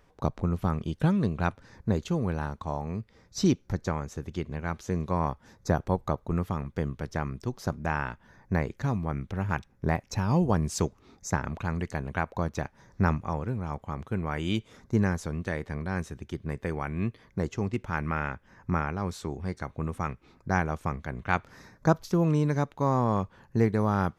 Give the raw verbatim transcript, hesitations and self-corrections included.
กับคุณผู้ฟังอีกครั้งหนึ่งครับในช่วงเวลาของชีพจรเศรษฐกิจนะครับซึ่งก็จะพบกับคุณผู้ฟังเป็นประจำทุกสัปดาห์ในค่ำวันพฤหัสและเช้าวันศุกร์สามครั้งด้วยกันนะครับก็จะนำเอาเรื่องราวความเคลื่อนไหวที่น่าสนใจทางด้านเศรษฐกิจในไต้หวันในช่วงที่ผ่านมามาเล่าสู่ให้กับคุณผู้ฟังได้รับฟังกันครับครับช่วงนี้นะครับก็เรียกได้ว่า